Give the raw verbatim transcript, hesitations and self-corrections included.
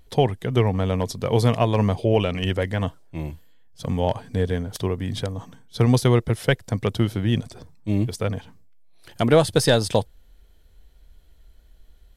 torkade de eller något sånt där. Och sen alla de här hålen i väggarna mm. som var nere i den stora vinkällaren. Så det måste ha varit perfekt temperatur för vinet mm. just där nere. Ja, men det var speciellt slott.